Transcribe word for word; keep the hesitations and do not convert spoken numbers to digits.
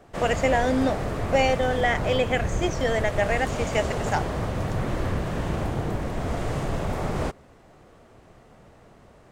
por ese lado no, pero la, el ejercicio de la carrera sí se hace pesado.